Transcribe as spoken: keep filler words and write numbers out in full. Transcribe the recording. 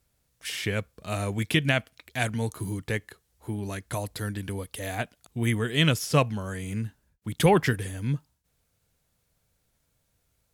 ship. Uh, we kidnapped Admiral Kahutek, who like got turned into a cat. We were in a submarine. We tortured him.